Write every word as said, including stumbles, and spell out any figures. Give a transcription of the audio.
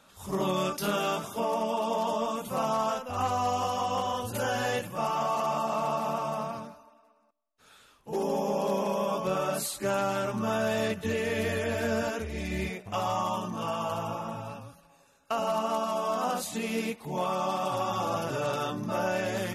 Grote God wat altyd waak, o beskerm my deur U almag, as die kwade my